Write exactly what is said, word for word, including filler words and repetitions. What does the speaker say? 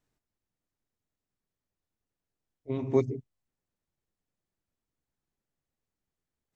Um, posi-